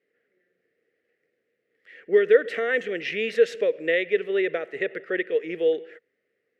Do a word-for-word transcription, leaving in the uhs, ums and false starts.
Were there times when Jesus spoke negatively about the hypocritical, evil